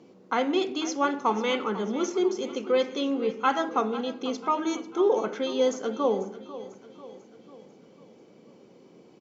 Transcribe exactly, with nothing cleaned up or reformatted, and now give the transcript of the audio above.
I made this one comment on the Muslims integrating with other communities probably two or three years ago.